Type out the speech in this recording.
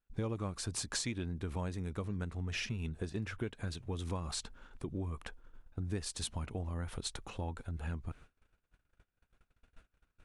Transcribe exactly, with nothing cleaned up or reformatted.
The oligarchs had succeeded in devising a governmental machine as intricate as it was vast that worked, and this despite all our efforts to clog and hamper.